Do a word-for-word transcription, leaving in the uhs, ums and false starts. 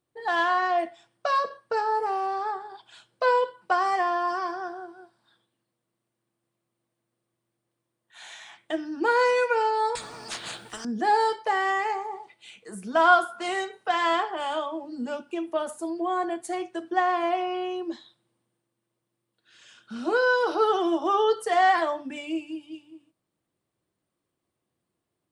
Ay, ba-ba-da, ba-ba-da. Am I wrong? For love that is lost and found, looking for someone to take the blame. Ooh, tell me.